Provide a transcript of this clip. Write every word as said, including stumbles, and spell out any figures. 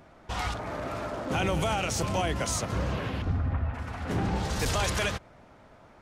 Hän on väärässä paikassa. Te taistelette...